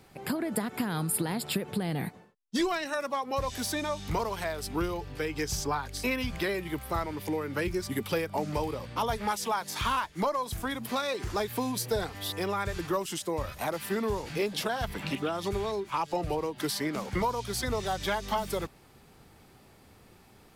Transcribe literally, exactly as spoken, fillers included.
Coda.com slash trip planner. You ain't heard about Moto Casino? Moto has real Vegas slots. Any game you can find on the floor in Vegas, you can play it on Moto. I like my slots hot. Moto's free to play, like food stamps, in line at the grocery store, at a funeral, in traffic. Keep your eyes on the road. Hop on Moto Casino. Moto Casino got jackpots that are